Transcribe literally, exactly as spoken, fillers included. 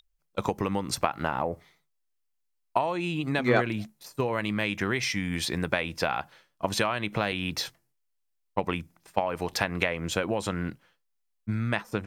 a couple of months back now, I never yeah. really saw any major issues in the beta. Obviously, I only played probably five or ten games, so it wasn't massive,